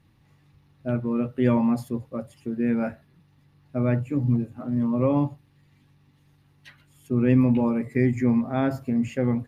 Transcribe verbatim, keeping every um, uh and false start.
درباره قیامت صحبت شده و توجه میدید همین را سوره مبارکه جمعه است که امشب